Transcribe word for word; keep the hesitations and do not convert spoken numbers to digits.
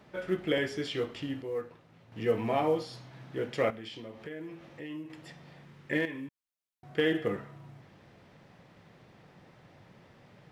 That replaces your keyboard, your mouse, your traditional pen, ink, and paper.